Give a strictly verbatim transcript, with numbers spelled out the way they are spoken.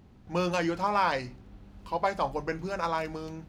มึงอายุเท่าไหร่เขาไปสองคนเป็นเพื่อนอะไรมึง